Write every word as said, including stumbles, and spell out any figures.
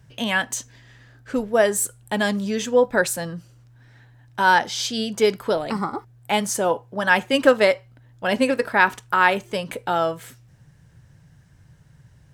aunt, who was an unusual person, uh, she did quilling. Uh-huh. And so when I think of it, when I think of the craft, I think of